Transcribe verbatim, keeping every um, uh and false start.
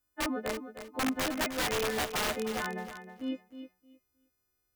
മുതൽ കുണ്ടൽഗഡ് വരെയുള്ള പാതയിലാണ് ഈ